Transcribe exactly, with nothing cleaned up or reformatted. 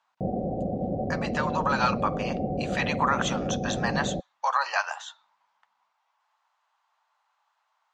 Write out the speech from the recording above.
Eviteu doblegar el paper i fer-hi correccions, esmenes o ratllades.